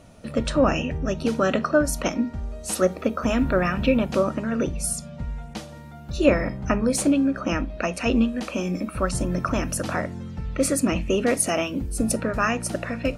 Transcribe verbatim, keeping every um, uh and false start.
the toy like you would a clothespin. Slip the clamp around your nipple and release. Here, I'm loosening the clamp by tightening the pin and forcing the clamps apart. This is my favorite setting since it provides the perfect